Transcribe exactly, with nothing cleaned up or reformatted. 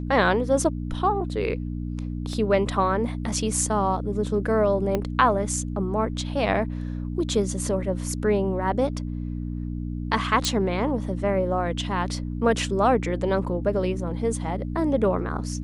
And there's a party," he went on as he saw the little girl named Alice, a March hare, which is a sort of spring rabbit, a Hatcher man with a very large hat, much larger than Uncle Wiggily's on his head, and a Dormouse.